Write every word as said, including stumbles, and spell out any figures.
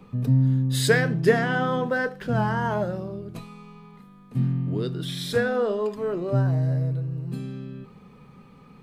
sent down that cloud with a silver lining.